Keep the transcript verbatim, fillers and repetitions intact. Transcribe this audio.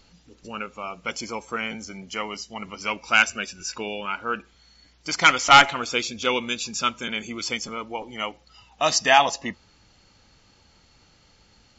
with one of uh, Betsy's old friends, and Joe was one of his old classmates at the school. And I heard just kind of a side conversation. Joe had mentioned something, and he was saying something, well, you know, us Dallas people,